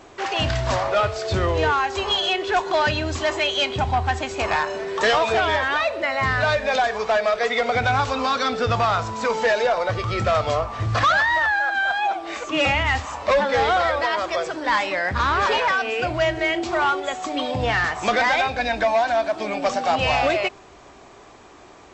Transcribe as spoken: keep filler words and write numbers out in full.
Tape ko. That's true. Yeah, sini-intro ko, useless na yung intro ko kasi sira. Kaya okay, so, live na lang. Live na live po tayo mga kaibigan. Magandang hapon, welcome to the bus. Si Ophelia, o nakikita mo? Yes. Okay. Hello. Baskets of Liar. Ah, She okay. helps the women from Las Piñas. Maganda right? lang kanyang gawa, nakakatulong pa sa kapwa. Yes.